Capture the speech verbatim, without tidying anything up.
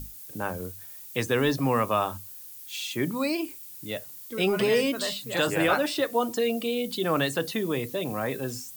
now is there is more of a, should we? Yeah. We engage? Yeah. Does yeah. the other ship want to engage? You know, and it's a two-way thing, right? There's